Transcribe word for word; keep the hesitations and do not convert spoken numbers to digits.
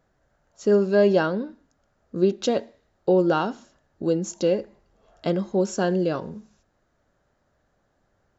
Silvia Yong Richard Olaf Winstedt and Hossan Leong